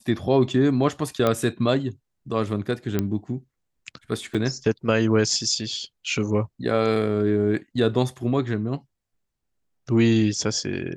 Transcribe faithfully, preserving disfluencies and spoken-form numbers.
T trois, ok. Moi, je pense qu'il y a sept mailles dans H vingt-quatre que j'aime beaucoup. Je sais pas si tu connais. Sept mailles, ouais, si, si, je vois. Il y a, euh, il y a Danse pour moi que j'aime bien. Oui, ça c'est